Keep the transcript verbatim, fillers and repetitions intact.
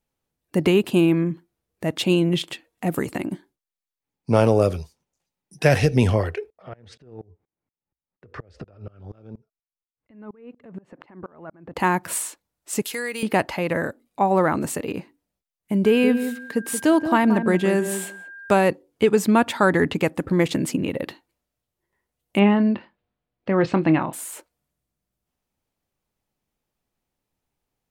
The day came that changed everything. nine eleven. That hit me hard. I'm still depressed about nine eleven. In the wake of the September eleventh attacks, security got tighter all around the city. And Dave, Dave could, could still, still climb, climb the bridges, the bridges, but it was much harder to get the permissions he needed. And there was something else.